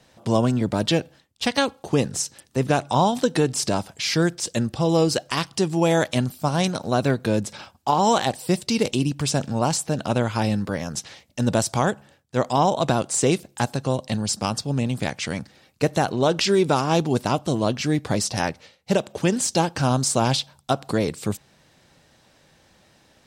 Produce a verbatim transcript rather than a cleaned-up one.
Blowing your budget? Check out Quince. They've got all the good stuff, shirts and polos, activewear, and fine leather goods, all at fifty to eighty percent less than other high-end brands. And the best part? They're all about safe, ethical, and responsible manufacturing. Get that luxury vibe without the luxury price tag. Hit up quince.com slash upgrade for...